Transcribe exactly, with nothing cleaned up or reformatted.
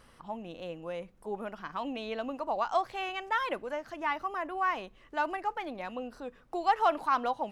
ห้องนี้เองเว้ยกูเป็นคนหาห้องนี้แล้วมึงก็บอกว่าโอเคงั้นได้เดี๋ยวกูจะขยายเข้ามาด้วยแล้วมันก็เป็นอย่างเงี้ยมึงคือกูก็ทนความรกของ